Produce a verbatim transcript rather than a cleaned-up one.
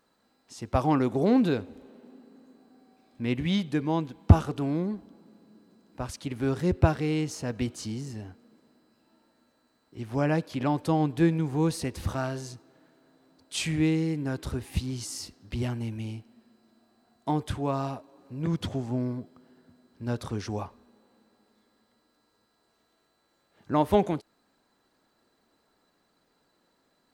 Ses parents le grondent, mais lui demande pardon parce qu'il veut réparer sa bêtise. Et voilà qu'il entend de nouveau cette phrase « Tu es notre fils bien-aimé, en toi nous trouvons notre joie. » L'enfant continue.